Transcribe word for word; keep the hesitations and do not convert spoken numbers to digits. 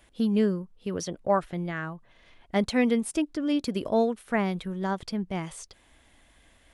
He knew he was an orphan now, and turned instinctively to the old friend who loved him best.